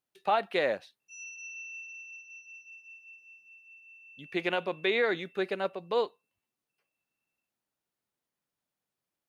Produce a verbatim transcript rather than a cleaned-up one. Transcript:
podcast. You picking up a beer or you picking up a book?